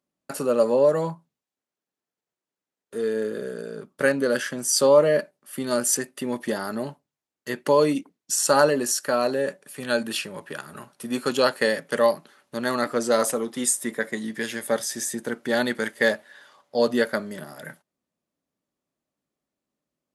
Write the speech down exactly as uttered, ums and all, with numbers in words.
da lavoro, ehm, prende l'ascensore fino al settimo piano e poi sale le scale fino al decimo piano. Ti dico già che però non è una cosa salutistica che gli piace farsi 'sti tre piani perché odia camminare.